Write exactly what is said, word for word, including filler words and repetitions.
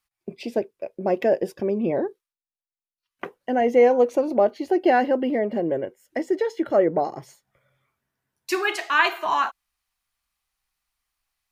she's like, Micah is coming here. And Isaiah looks at his watch. She's like, yeah, he'll be here in ten minutes. I suggest you call your boss. To which I thought,